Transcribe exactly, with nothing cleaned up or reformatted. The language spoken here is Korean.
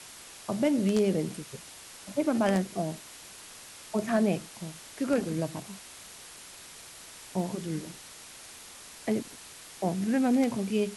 어, 맨 위에 왼쪽에. 일 번 말한, 어, 어, 자네. 어, 그걸 눌러봐봐. 어, 그거 눌러. 아니, 어, 누르면은 거기에